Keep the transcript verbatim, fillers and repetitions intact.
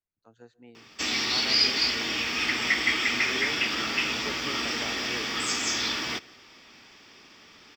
Entonces mi, mi manager me, me incluye, yo fui encargada de eso.